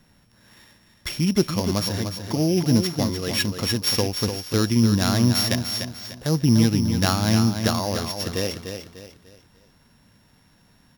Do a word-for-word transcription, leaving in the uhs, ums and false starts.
Pebico must have had gold in its formulation because it sold for thirty-nine cents. That would be nearly nine dollars today.